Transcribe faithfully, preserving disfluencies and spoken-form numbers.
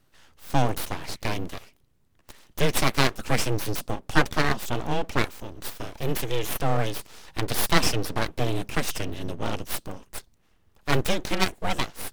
forward slash game day. Do check out the Chris Hinton Spot podcast on all platforms for interviews, stories and discussions about being a Christian in the world of sport. And do connect with us.